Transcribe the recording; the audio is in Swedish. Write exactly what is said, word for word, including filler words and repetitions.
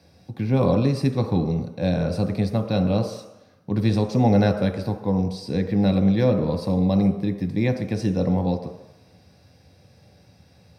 och rörlig situation eh, så att det kan snabbt ändras. Och det finns också många nätverk i Stockholms eh, kriminella miljö då, som man inte riktigt vet vilka sidor de har valt